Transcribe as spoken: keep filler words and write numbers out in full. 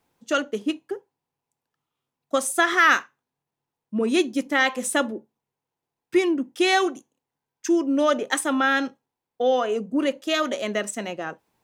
colte hikka ko sahaa mo yejjitaake sabu pindu keewɗi cuudnooɗi asamaan o e gure keewɗe e nder Sénégal.